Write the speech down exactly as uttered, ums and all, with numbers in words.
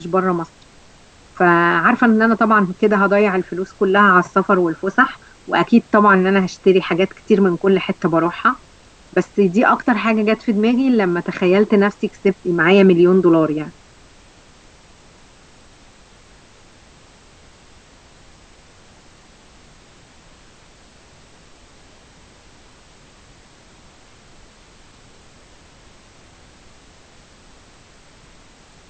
بره مصر. فعارفه ان انا طبعا كده هضيع الفلوس كلها على السفر والفسح، واكيد طبعا ان انا هشتري حاجات كتير من كل حته بروحها. بس دي اكتر حاجه جت في دماغي لما تخيلت نفسي كسبت معايا مليون دولار يعني.